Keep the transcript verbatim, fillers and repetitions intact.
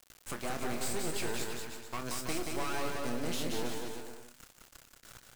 for gathering signatures on a statewide initiative